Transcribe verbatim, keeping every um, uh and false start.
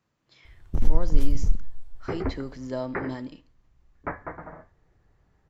For this he took the money.